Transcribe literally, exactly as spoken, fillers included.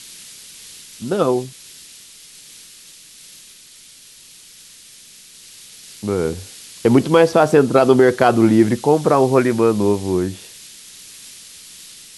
Não. É. É muito mais fácil entrar no Mercado Livre e comprar um rolimã novo hoje.